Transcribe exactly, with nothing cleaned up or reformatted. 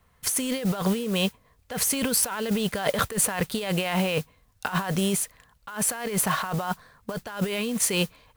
تفسیر بغوی میں تفسیر الثعلبی کا اختصار کیا گیا ہے۔ احادیث، آثار صحابہ و تابعین سے